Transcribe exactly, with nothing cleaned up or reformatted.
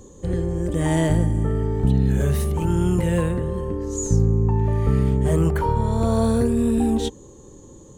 At her fingers and conjured